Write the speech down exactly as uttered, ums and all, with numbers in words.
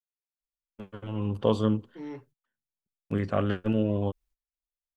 منتظم، مم. ويتعلموا